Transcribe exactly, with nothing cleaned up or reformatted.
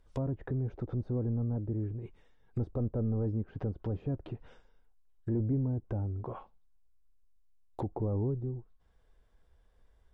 парочками, что танцевали на набережной, на спонтанно возникшей танцплощадке, любимое танго. Кукловодил